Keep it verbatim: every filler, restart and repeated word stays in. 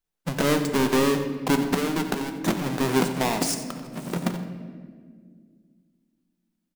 Darth Vader could barely breathe under his mask.